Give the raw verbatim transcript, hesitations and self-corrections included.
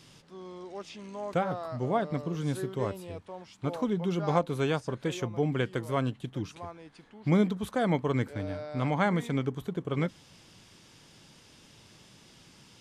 Так, бувають напружені ситуації. Надходить дуже багато заяв про те, що бомблять так звані тітушки. Ми не допускаємо проникнення, намагаємося не допустити проникнення.